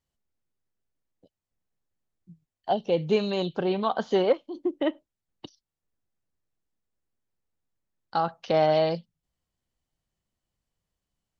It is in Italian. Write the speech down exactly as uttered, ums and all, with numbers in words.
Ok, dimmi il primo, sì. Ok,